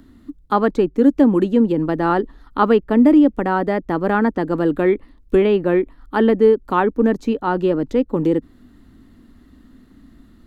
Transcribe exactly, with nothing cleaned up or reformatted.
அவற்றை திருத்த முடியும் என்பதால் அவை கண்டறியப்படாத தவறான தகவல்கள், பிழைகள் அல்லது காழ்ப்புணர்ச்சி ஆகியவற்றைக் கொண்டிருக்கும்.